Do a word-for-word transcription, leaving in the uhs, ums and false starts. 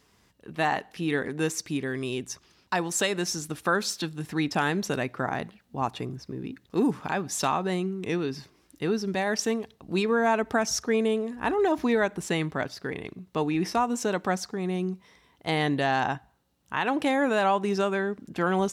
that Peter, this Peter needs. I will say this is the first of the three times that I cried watching this movie. Ooh, I was sobbing. It was it was embarrassing. We were at a press screening. I don't know if we were at the same press screening, but we saw this at a press screening, and uh, I don't care that all these other journalists